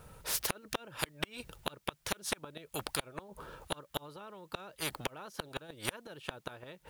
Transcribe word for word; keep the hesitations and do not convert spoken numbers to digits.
स्थल पर हड्डी और पत्थर से बने उपकरणों और औजारों का एक बड़ा संग्रह यह दर्शाता है